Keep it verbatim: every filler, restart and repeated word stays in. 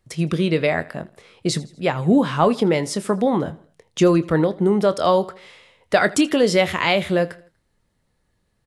Het hybride werken is, ja, hoe houd je mensen verbonden? Joey Pernot noemt dat ook. De artikelen zeggen eigenlijk,